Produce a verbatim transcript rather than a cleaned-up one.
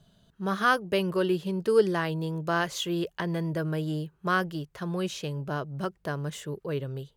ꯃꯍꯥꯛ ꯕꯦꯡꯒꯣꯂꯤ ꯍꯤꯟꯗꯨ ꯂꯥꯏꯅꯤꯡꯕ ꯁ꯭ꯔꯤ ꯑꯅꯟꯗꯃꯌꯤ ꯃꯥꯒꯤ ꯊꯝꯃꯣꯏ ꯁꯦꯡꯕ ꯚꯛꯇ ꯑꯃꯁꯨ ꯑꯣꯏꯔꯝꯃꯤ꯫